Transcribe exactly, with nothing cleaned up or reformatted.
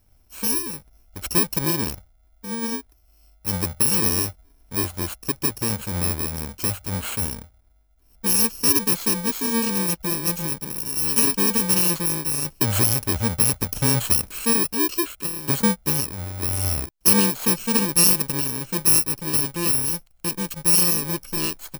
So, it's good to meet mm-hmm. And the bearer was this cryptocurrency named Justin Sun. Yeah, I've heard of this, so this isn't even like the original bearer. Exactly, he bought the concept. So interesting. Isn't that rad? I mean, so he didn't buy the bearer, he bought like the idea that each bearer recreates the